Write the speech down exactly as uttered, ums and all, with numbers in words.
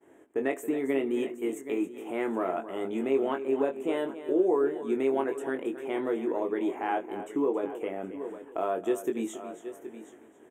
The next thing you're going to need is a camera, and you may want a webcam, or you may want to turn a camera you already have into a webcam, uh, just to be